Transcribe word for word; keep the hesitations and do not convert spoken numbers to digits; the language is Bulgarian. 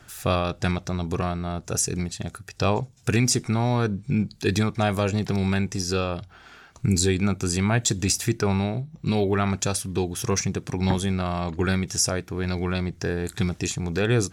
в а, темата на броя на тази седмичния капитал. Принципно е един от най-важните моменти за, за идната зима е, че действително много голяма част от дългосрочните прогнози на големите сайтове и на големите климатични модели